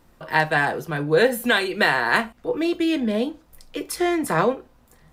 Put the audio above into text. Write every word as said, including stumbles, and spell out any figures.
ever. It was my worst nightmare. But me being me, it turns out